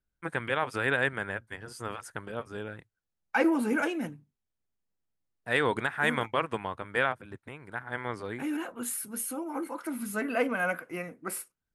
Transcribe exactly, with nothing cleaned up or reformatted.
ما كان بيلعب ظهير ايمن يا ابني، خيسوس نافاس كان بيلعب ظهير ايمن. ايوه ظهير ايمن. ايوه جناح ايمن ايوه برضه، ما هو كان بيلعب في الاتنين، جناح ايمن ظهير. ايوه لا بس بس هو معروف اكتر في الظهير الايمن، انا ك- يعني بس